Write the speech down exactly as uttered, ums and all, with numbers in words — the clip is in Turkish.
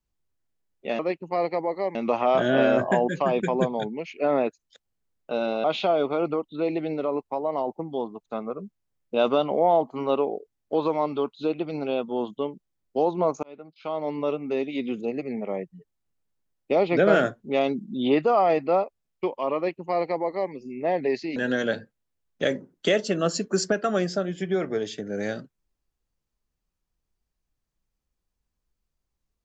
Yani aradaki farka bakar mısın? Yani daha e, Ee, altı ay falan olmuş. Evet. E, aşağı yukarı dört yüz elli bin liralık falan altın bozduk sanırım. Ya ben o altınları o, o zaman dört yüz elli bin liraya bozdum. Bozmasaydım şu an onların değeri yedi yüz elli bin liraydı. Değil Gerçekten mi? yani yedi ayda şu aradaki farka bakar mısın? Neredeyse Aynen iki. öyle. Ya gerçi nasip kısmet ama insan üzülüyor böyle şeylere ya.